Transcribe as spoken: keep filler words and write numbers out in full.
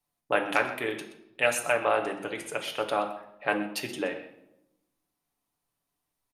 Mein Dank gilt erst einmal dem Berichterstatter, Herrn Titley.